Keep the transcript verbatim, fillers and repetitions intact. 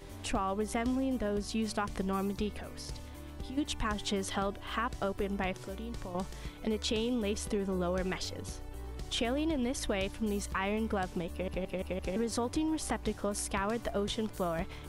trawl resembling those used off the Normandy coast. Huge pouches held half open by a floating pole and a chain laced through the lower meshes. Trailing in this way from these iron glove makers, the resulting receptacles scoured the ocean floor